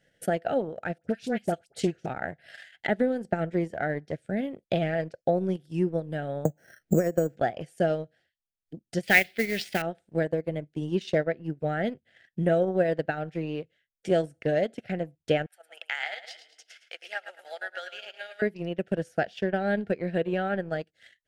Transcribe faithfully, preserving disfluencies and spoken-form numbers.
it's like, oh, I've pushed myself too far. Everyone's boundaries are different, and only you will know where those lay. So decide for yourself where they're going to be, share what you want, know where the boundary feels good to kind of dance on the edge. If you have a vulnerability hangover, if you need to put a sweatshirt on, put your hoodie on and like